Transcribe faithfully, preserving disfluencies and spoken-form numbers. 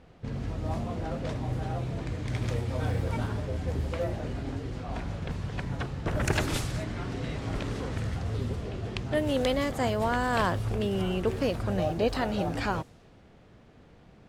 เรื่องนี้ไม่แน่ใจว่ามีลูกเพจคนไหนได้ทันเห็นข่าว